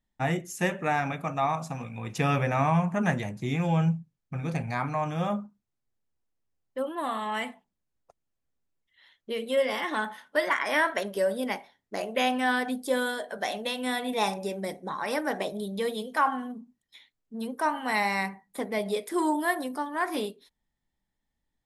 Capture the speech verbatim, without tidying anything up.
Đấy, xếp ra mấy con đó xong rồi ngồi chơi với nó rất là giải trí luôn, mình có thể ngắm nó nữa. Đúng rồi, điều như là hả, với lại á bạn kiểu như là bạn đang ờ, đi chơi, bạn đang ờ, đi làm về mệt mỏi á, và bạn nhìn vô những con những con mà thật là dễ thương á, những con đó thì